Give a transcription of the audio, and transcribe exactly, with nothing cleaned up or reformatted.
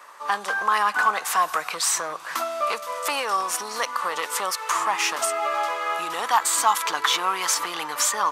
And my iconic fabric is silk. It feels liquid, it feels precious. You know that soft, luxurious feeling of silk?